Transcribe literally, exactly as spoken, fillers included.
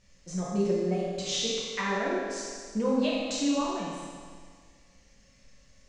Does not need a leg to shoot arrows, nor yet two eyes.